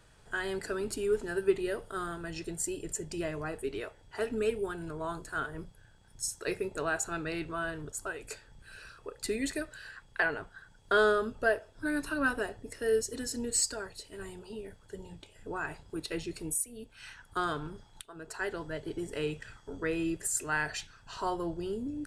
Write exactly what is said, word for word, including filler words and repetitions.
I am coming to you with another video. Um, as you can see, it's a D I Y video. Haven't made one in a long time. It's, I think the last time I made mine was like, what, two years ago? I don't know. Um, but we're going to talk about that because it is a new start and I am here with a new D I Y, which as you can see um, on the title that it is a rave slash Halloween